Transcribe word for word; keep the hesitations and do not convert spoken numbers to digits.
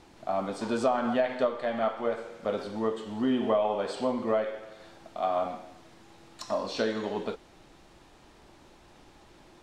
Um, it's a design Yak Dog came up with, but it works really well. They swim great. Um, I'll show you a little bit.